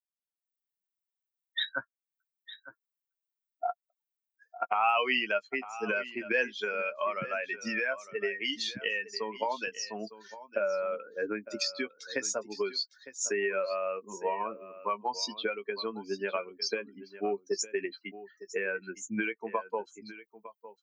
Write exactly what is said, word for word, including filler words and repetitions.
Ah oui, la frite, c'est la frite belge, heu, oh là là, elle est diverse, elle est riche et elles sont grandes, elles sont, heu, elles ont une texture très savoureuse. C'est, heu, vra vraiment si tu as l'occasion de venir à Bruxelles, il faut tester les frites et heu, ne ne les compare pas aux frites.